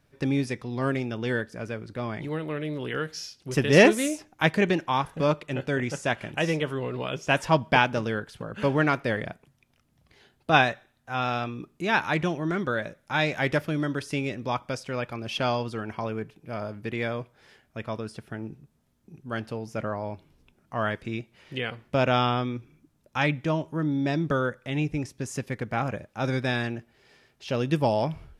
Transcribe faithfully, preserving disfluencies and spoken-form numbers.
the music, learning the lyrics as I was going. You weren't learning the lyrics with to this, this movie? I could have been off book in thirty seconds. I think everyone was. That's how bad the lyrics were, but we're not there yet. But um, yeah, I don't remember it. I, I definitely remember seeing it in Blockbuster, like on the shelves, or in Hollywood uh, Video, like all those different rentals that are all R I P. Yeah. But um, I don't remember anything specific about it other than Shelley Duvall,